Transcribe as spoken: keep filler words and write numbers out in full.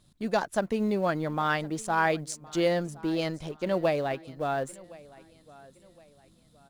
You got something new on your mind besides Jim's being taken away like he was.